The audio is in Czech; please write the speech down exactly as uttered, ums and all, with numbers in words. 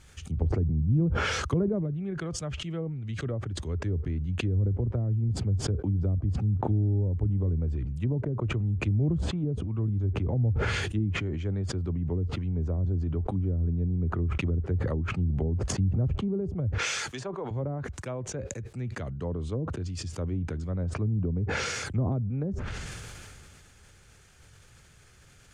Poslední díl. Kolega Vladimír Kroc navštívil východoafrickou Etiopii. Díky jeho reportážím jsme se už v zápisníku podívali mezi divoké kočovníky Mursie z údolí řeky Omo. Jejich ženy se zdobí bolestivými zářezy do kůže a hliněnými kroužky vrtek a ušních boltcích. Navštívili jsme vysoko v horách tkalce etnika Dorzo, kteří si stavějí takzvané sloní domy. No a dnes